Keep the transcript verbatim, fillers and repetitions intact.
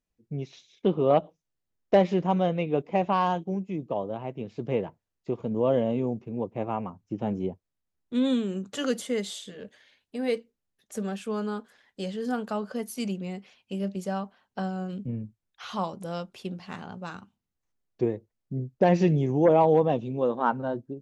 你适合，但是他们那个开发工具搞得还挺适配的，就很多人用苹果开发嘛，计算机。嗯，这个确实，因为怎么说呢，也是算高科技里面一个比较嗯嗯，好的品牌了吧。对，嗯，但是你如果让我买苹果的话，那个